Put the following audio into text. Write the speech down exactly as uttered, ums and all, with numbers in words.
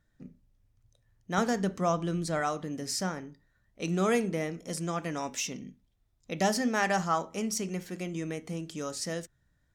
Now that the problems are out in the sun, ignoring them is not an option. It doesn't matter how insignificant you may think yourself,